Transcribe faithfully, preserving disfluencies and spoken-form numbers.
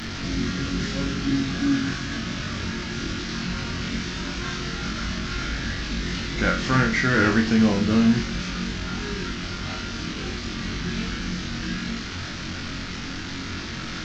Got furniture, everything all done.